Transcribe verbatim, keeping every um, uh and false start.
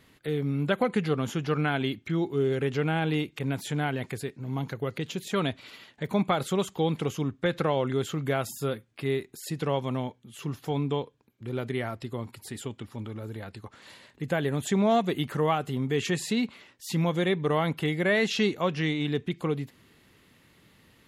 Ehm, da qualche giorno sui giornali più eh, regionali che nazionali, anche se non manca qualche eccezione, è comparso lo scontro sul petrolio e sul gas che si trovano sul fondo dell'Adriatico, anche se sotto il fondo dell'Adriatico. L'Italia non si muove, i croati invece sì, si muoverebbero anche i greci. Oggi il piccolo di